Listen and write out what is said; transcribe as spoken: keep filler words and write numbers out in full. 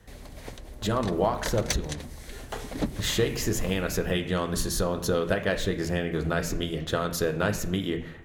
John walks up to him, shakes his hand. I said, hey, John, this is so-and-so. That guy shakes his hand. He goes, nice to meet you. And John said, nice to meet you.